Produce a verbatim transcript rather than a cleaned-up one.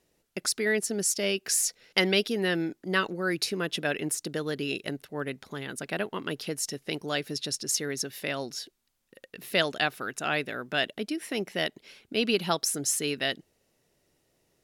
experiencing mistakes and making them not worry too much about instability and thwarted plans. Like, I don't want my kids to think life is just a series of failed failed efforts either. But I do think that maybe it helps them see that